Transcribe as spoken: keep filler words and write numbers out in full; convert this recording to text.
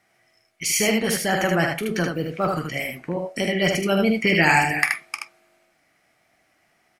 Essendo stata battuta per poco tempo, è relativamente rara.